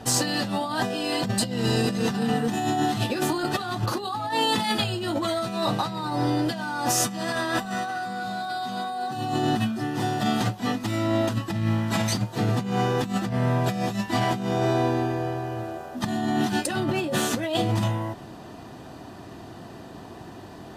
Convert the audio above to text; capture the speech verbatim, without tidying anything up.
Said what you do. You flip a coin and you will understand. Don't be afraid.